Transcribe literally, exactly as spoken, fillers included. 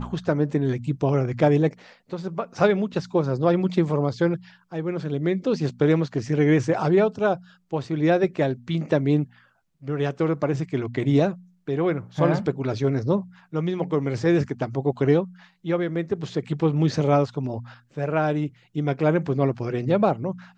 justamente en el equipo ahora de Cadillac. Entonces va, sabe muchas cosas, ¿no? Hay mucha información, hay buenos elementos y esperemos que sí regrese. Había otra posibilidad de que Alpine también, Briatore parece que lo quería, pero bueno, son Ajá. especulaciones, ¿no? Lo mismo con Mercedes, que tampoco creo, y obviamente pues equipos muy cerrados como Ferrari y McLaren pues no lo podrían llamar, ¿no?